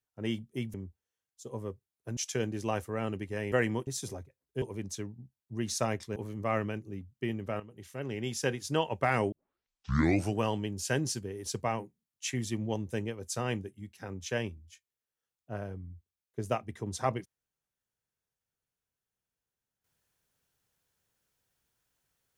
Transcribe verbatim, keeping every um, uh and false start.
and he even sort of a, and turned his life around and became very much, this is like sort of into recycling, of environmentally, being environmentally friendly. And he said it's not about the overwhelming sense of it. It's about choosing one thing at a time that you can change, because um, that becomes habit.